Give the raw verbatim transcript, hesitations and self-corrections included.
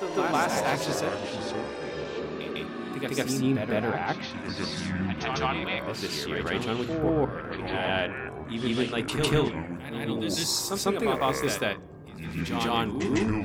The last action set. I think I've, I've seen, seen better, better action. And John Wick this year, right? John Wick four. We had even, even like Kill. Kill. I know there's something, something about this that John Woo